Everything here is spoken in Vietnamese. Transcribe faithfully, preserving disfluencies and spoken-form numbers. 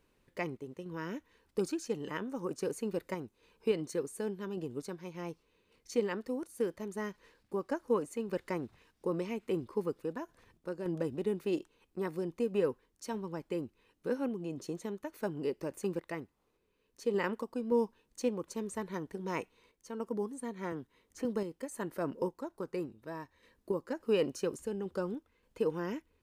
Cảnh tỉnh Thanh Hóa tổ chức triển lãm và hội chợ sinh vật cảnh huyện Triệu Sơn năm hai nghìn không trăm hai mươi hai. Triển lãm thu hút sự tham gia của các hội sinh vật cảnh của mười hai tỉnh khu vực phía Bắc và gần bảy mươi đơn vị, nhà vườn tiêu biểu trong và ngoài tỉnh với hơn một nghìn chín trăm tác phẩm nghệ thuật sinh vật cảnh. Triển lãm có quy mô trên một trăm gian hàng thương mại, trong đó có bốn gian hàng trưng bày các sản phẩm ô cốp của tỉnh và của các huyện Triệu Sơn, Nông Cống, Thiệu Hóa,